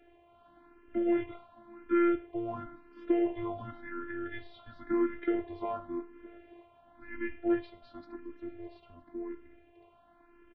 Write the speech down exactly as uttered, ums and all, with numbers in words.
Boyd, dead, Boyd, still, you know, Lucy here, here, he's, he's the guy who kind of designed the, the unique bracing system that's in this, to the point.